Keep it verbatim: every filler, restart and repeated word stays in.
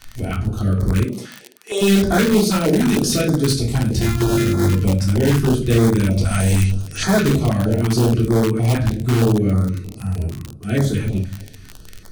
of Apple CarPlay. And I was uh, really excited just to kind of take part in it. But the very first day that I had the car, I was able to go, I had to go, um, um, I actually had to